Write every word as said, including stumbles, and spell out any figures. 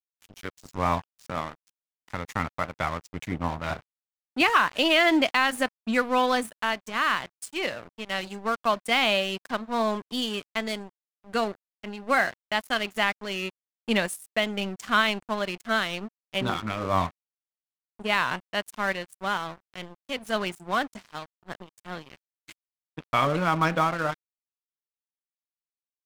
relationships as well. So kind of trying to find a balance between all that. Yeah, and as a, your role as a dad too. You know, you work all day, come home, eat, and then go and you work. That's not exactly, you know, spending time, quality time. And no, not at all. Yeah, that's hard as well. And kids always want to help, let me tell you. Oh, yeah, my daughter